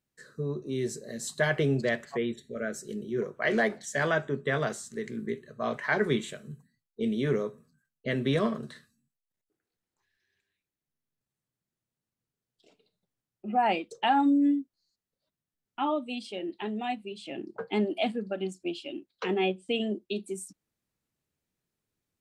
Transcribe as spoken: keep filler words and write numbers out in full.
who is uh, starting that phase for us in Europe. I'd like Sala to tell us a little bit about her vision in Europe and beyond. Right. Um, our vision and my vision and everybody's vision, and I think it is